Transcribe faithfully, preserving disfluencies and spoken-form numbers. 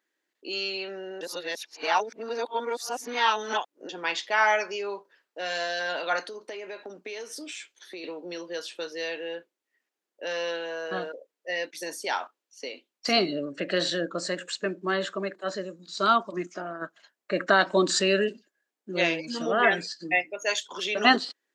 E às vezes especial, mas eu compro assim algo, não, mais cardio. Uh, agora tudo que tem a ver com pesos, prefiro mil vezes fazer uh, ah. uh, presencial, sim. Sim, ficas, consegues perceber muito mais como é que está a ser a evolução, como é que está, o que é que está a acontecer. É, sei lá, momento, é, consegues corrigir no,